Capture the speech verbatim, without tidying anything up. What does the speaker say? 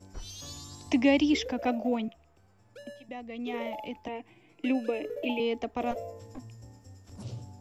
Ты горишь, как огонь. Тебя гоняя, это Люба или это пора...